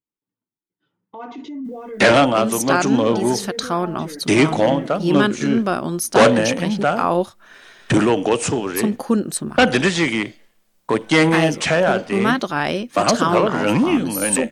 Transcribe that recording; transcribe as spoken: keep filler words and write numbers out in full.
Ängst dann, dieses Vertrauen aufzubauen, jemanden bei uns dann entsprechend auch zum Kunden zu machen. Also Nummer drei, Vertrauen aufbauen. Super